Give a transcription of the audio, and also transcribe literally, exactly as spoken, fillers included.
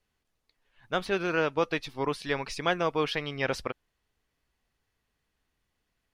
Нам следует работать в русле максимального повышения нераспространения